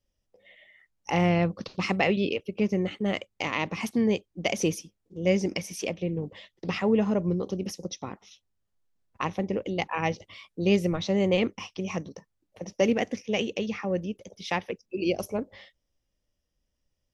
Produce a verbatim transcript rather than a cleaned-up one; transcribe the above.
آه كنت بحب قوي فكرة ان احنا آه، بحس ان ده اساسي، لازم اساسي قبل النوم. كنت بحاول اهرب من النقطة دي بس ما كنتش بعرف. عارفة انت لو لا عج... لازم عشان انام احكي لي حدوتة. فتبتدي بقى تخلقي اي حواديت انت مش عارفة تقولي ايه اصلا.